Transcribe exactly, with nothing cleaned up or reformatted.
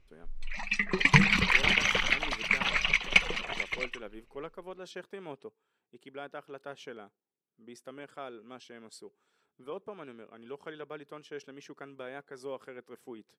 מצוין. הפועל תל אביב, כל הכבוד לה שהחתימה אותו. היא קיבלה את ההחלטה שלה, בהסתמך על מה שהם עשו. ועוד פעם אני אומר, אני לא חלילה בא לטעון שיש למישהו כאן בעיה כזו או אחרת רפואית.